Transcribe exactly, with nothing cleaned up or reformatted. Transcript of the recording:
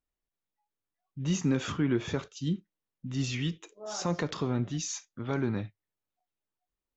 dix-neuf rue Le Ferti, dix-huit, cent quatre-vingt-dix, Valenay